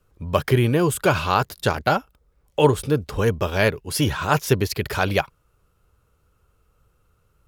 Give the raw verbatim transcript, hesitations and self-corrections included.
بکری نے اس کا ہاتھ چاٹا اور اس نے دھوئے بغیر اسی ہاتھ سے بسکٹ کھا لیا۔